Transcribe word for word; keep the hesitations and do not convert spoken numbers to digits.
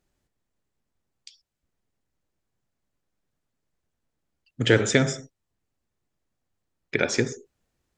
Muchas gracias. Gracias.